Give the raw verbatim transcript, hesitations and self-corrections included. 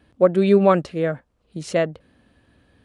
"What do you want here?" he said.